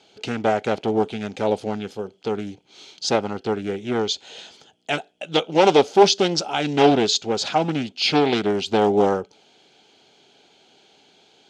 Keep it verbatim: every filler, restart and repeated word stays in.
Came back after working in California for thirty-seven or thirty-eight years. And the, one of the first things I noticed was how many cheerleaders there were